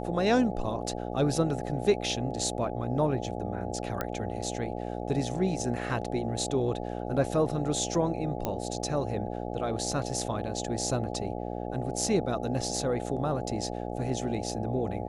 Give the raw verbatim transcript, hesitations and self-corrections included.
For my own part, I was under the conviction, despite my knowledge of the man's character and history, that his reason had been restored, and I felt under a strong impulse to tell him that I was satisfied as to his sanity, and would see about the necessary formalities for his release in the morning.